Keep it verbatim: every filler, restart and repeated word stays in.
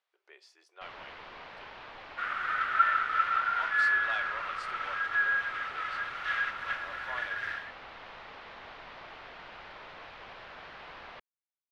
the best. There's no way you won't do it. Obviously later on I still want to work because I kind of